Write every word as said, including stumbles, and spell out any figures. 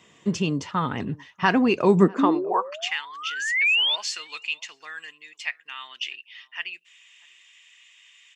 time. How do we overcome work challenges if we're also looking to learn a new technology? How do you